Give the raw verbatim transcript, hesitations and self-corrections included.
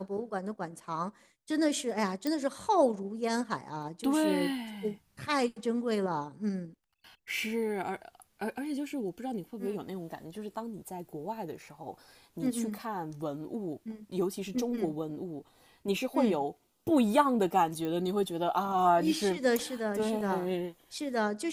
博物馆的馆藏，真的是哎呀，真的是浩如烟海啊，就是太珍贵了。嗯，是，而而而且就是我不知道你会不会有那种感觉，嗯、就是当你在国外的时候，你去看文物，嗯、尤其是中国文物，嗯、你是会有不一样的感觉的，你会觉得啊，就是是的，是的，是的，是的，就